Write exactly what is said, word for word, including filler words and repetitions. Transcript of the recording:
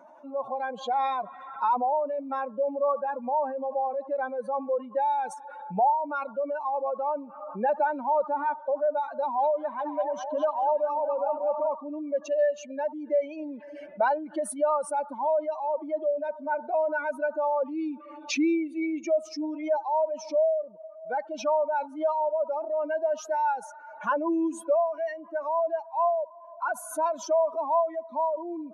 و خرمشهر امان مردم را در ماه مبارک رمضان بریده است. ما مردم آبادان نه تنها تحقق وعده های حل مشکل آب آبادان را تاکنون به چشم ندیده ایم، بلکه سیاست های آبی دولت مردان حضرت عالی چیزی جز شوری آب شرب و کشاورزی آبادان را نداشته است. هنوز داغ انتقال آب از سرشاخه های کارون